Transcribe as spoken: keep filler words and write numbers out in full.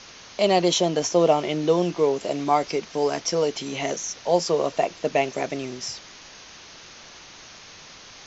In addition, the slowdown in loan growth and market volatility has also affected the bank revenues.